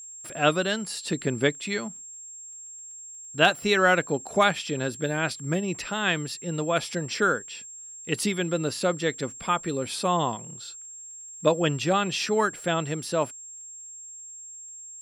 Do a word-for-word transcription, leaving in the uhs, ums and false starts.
evidence to convict you? That theoretical question has been asked many times in the Western Church. It's even been the subject of popular songs. But when John Short found himself